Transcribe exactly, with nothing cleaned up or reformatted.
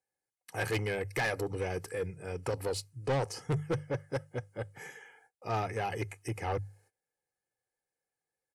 Hij ging uh, keihard onderuit en uh, dat was dat. uh, ja, ik, ik hou